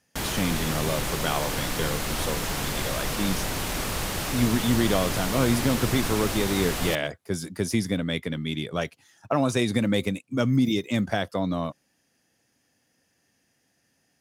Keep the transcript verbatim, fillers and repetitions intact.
exchanging our love for Balor Banchero through social media. Like he's, you you read all the time, oh, he's going to compete for Rookie of the Year. Yeah, because because he's going to make an immediate, like, I don't want to say he's going to make an immediate impact on the